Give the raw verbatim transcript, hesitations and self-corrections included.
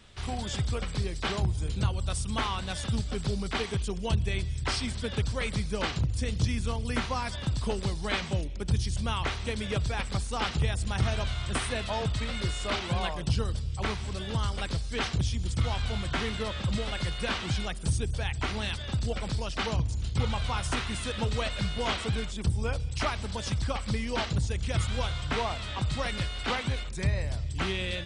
Cool, she couldn't be exposing. Now with a smile and that stupid booming figure till one day she spent the crazy dough. ten G's on Levi's, cool with Rambo. But then she smiled, gave me a back massage, gassed my head up and said, O B is so long. Like a jerk, I went for the line like a fish, but she was far from a dream girl and more like a devil. She likes to sit back, glamp, walk on plush rugs. With my five sixty sit my wet and bug. So did you flip? Tried to, but she cut me off and said, guess what? What? I'm pregnant. Pregnant? Damn. Yeah.